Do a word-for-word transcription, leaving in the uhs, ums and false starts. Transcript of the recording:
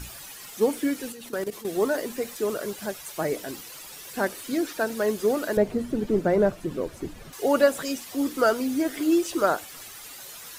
So fühlte sich meine Corona-Infektion an Tag zwei an. Tag vier stand mein Sohn an der Kiste mit den Weihnachtsgewürzen. »Oh, das riecht gut, Mami, hier riech mal!«